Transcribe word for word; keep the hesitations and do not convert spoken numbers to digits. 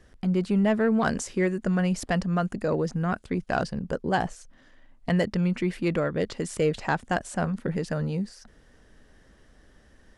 And did you never once hear that the money spent a month ago was not three thousand, but less, and that Dmitri Fyodorovich has saved half that sum for his own use?